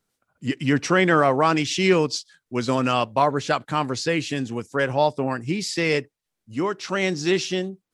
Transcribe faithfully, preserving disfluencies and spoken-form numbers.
y- your trainer, uh, Ronnie Shields, was on uh, Barbershop Conversations with Fred Hawthorne. He said your transition